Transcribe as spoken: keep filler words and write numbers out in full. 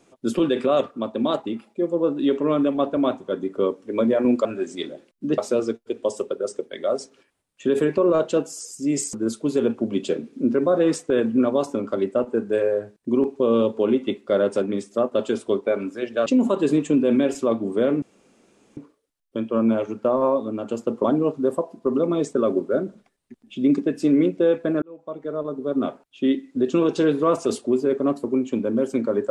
destul de clar matematic că e, vorba, e o problemă de matematică, adică primăria nu încă de zile. Deci pasează cât poate să plătească pe gaz. Și referitor la ce ați zis de scuzele publice, întrebarea este dumneavoastră în calitate de grup politic care ați administrat acest Coltern zeci de ani. Ce nu faceți niciun demers la guvern pentru a ne ajuta în această problemă? De fapt, problema este la guvern și din câte țin minte, P N L-ul parcă era la guvernare. Și de ce nu vă cereți dumneavoastră scuze că nu ați făcut niciun demers în calitate